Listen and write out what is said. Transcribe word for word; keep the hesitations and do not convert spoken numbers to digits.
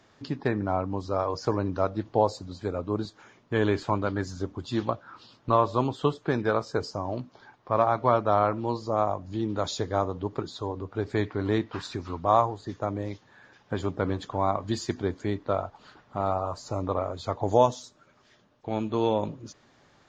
que terminarmos a, a solenidade de posse dos vereadores e a eleição da mesa executiva, nós vamos suspender a sessão para aguardarmos a vinda, a chegada do, do prefeito eleito, Silvio Barros, e também, juntamente com a vice-prefeita, a Sandra Jacovós, quando